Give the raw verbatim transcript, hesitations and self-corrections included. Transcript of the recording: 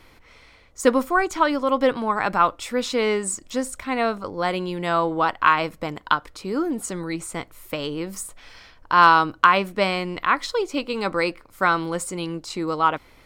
So before I tell you a little bit more about Trish's, just kind of letting you know what I've been up to and some recent faves. Um, I've been actually taking a break from listening to a lot of